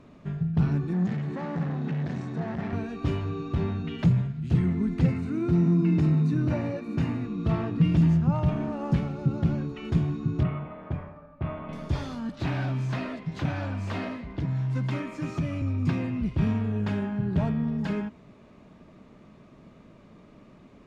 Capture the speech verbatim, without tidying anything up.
I knew from the start you would get through to everybody's heart. Ah, Chelsea, Chelsea, the birds are singing here in London.